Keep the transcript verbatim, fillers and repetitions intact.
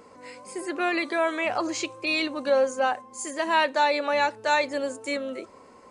Sizi böyle görmeye alışık değil bu gözler. Siz de her daim ayaktaydınız dimdik.